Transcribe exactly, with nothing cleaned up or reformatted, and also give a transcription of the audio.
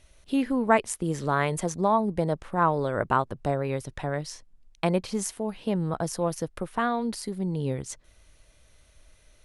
He who writes these lines has long been a prowler about the barriers of Paris, and it is for him a source of profound souvenirs.